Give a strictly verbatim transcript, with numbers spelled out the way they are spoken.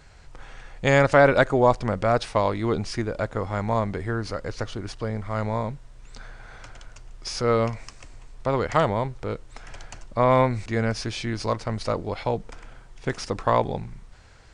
And if I added echo off to my batch file, you wouldn't see the echo hi mom, but here's uh, it's actually displaying hi mom. So, by the way, hi mom, but um, D N S issues, a lot of times that will help fix the problem.